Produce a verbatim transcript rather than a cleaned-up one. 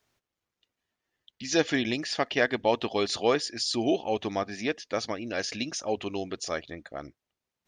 Dieser für den Linksverkehr gebaute Rolls-Royce ist so hochautomatisiert, dass man ihn als linksautonom bezeichnen kann.